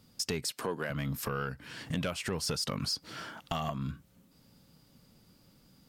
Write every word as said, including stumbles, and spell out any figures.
stakes programming for industrial systems. Um,